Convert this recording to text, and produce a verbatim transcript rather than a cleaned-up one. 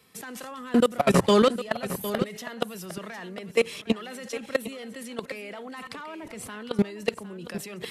Están trabajando pues, todos los días, las están echando, pues eso realmente, y no las echa el presidente, sino que era una cábala que estaba en los medios de comunicación.